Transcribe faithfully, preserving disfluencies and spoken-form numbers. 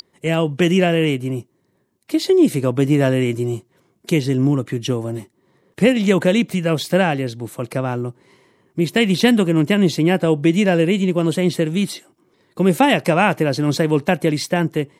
e a obbedire alle redini. Che significa obbedire alle redini? Chiese il mulo più giovane. Per gli eucalipti d'Australia, sbuffò il cavallo. Mi stai dicendo che non ti hanno insegnato a obbedire alle redini quando sei in servizio? Come fai a cavartela se non sai voltarti all'istante